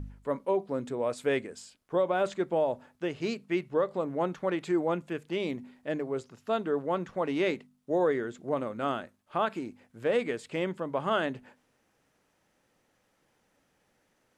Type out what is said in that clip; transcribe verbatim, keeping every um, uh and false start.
from Oakland to Las Vegas. Pro basketball, the Heat beat Brooklyn one twenty-two to one fifteen, and it was the Thunder one twenty-eight, Warriors one oh nine. Hockey, Vegas came from behind